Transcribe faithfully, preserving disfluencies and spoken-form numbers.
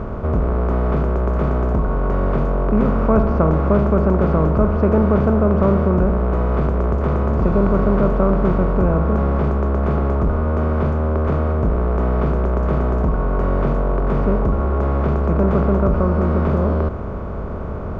ये first sound, first person का sound था। अब सेकंड पर्सन का हम साउंड सुन रहे हैं। सेकंड पर्सन का आप साउंड सुन सकते हो यहाँ पे। सेकंड पर्सन का आप साउंड सुन सकते हो।